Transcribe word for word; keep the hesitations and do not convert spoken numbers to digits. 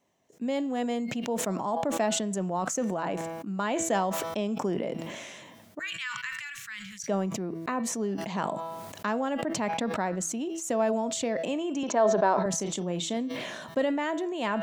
Men, women, people from all professions and walks of life, myself included. Right now, I've got a friend who's going through absolute hell. I want to protect her privacy, so I won't share any details about her situation, but imagine the absolute